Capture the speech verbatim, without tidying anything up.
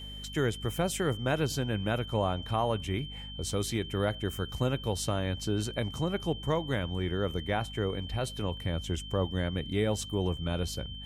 is Professor of Medicine and Medical Oncology, Associate Director for Clinical Sciences, and Clinical Program Leader of the Gastrointestinal Cancers Program at Yale School of Medicine.